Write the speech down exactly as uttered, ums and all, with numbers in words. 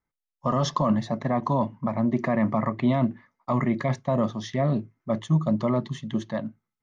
Orozkon, esaterako, Barandikaren parrokian haur ikastaro sozial batzuk antolatu zituzten.